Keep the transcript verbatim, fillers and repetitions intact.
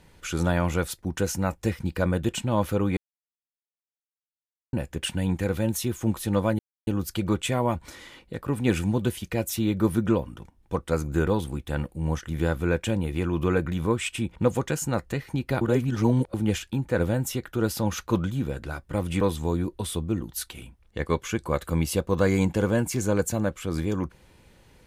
Przyznają, że współczesna technika medyczna oferuje genetyczne interwencje w funkcjonowanie ludzkiego ciała, jak również w modyfikację jego wyglądu. Podczas gdy rozwój ten umożliwia wyleczenie wielu dolegliwości, nowoczesna technika ureguliła również interwencje, które są szkodliwe dla prawdziwego rozwoju osoby ludzkiej. Jako przykład komisja podaje interwencje zalecane przez wielu